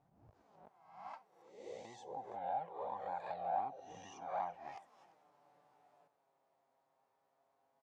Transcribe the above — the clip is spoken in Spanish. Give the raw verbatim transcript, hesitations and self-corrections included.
Es popular por la calidad de su carne.